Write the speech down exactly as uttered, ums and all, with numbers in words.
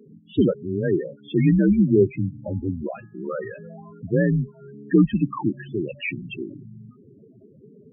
Select the layer so you know you're working on the right layer. Then go to the Quick Selection tool.